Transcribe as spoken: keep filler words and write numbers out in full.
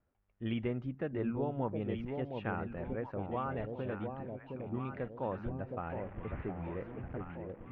L'identità dell'uomo viene schiacciata e resa uguale a quella di tutti, l'unica cosa da fare è seguire il padre.